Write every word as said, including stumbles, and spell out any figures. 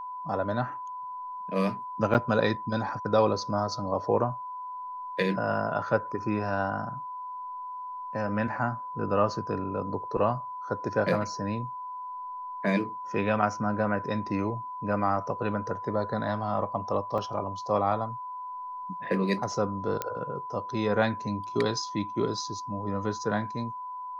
على منح اه. لغاية ما لقيت منحة في دولة اسمها سنغافورة. حلو. آه، أخدت فيها آه، منحة لدراسة الدكتوراه، أخدت فيها حلو. خمس سنين. حلو. في جامعة اسمها جامعة ان تي يو، جامعة تقريبا ترتيبها كان أيامها رقم تلتاشر على مستوى العالم حلو جدا. حسب آه، تقييم رانكينج كيو اس، في كيو اس اسمه يونيفرسيتي رانكينج.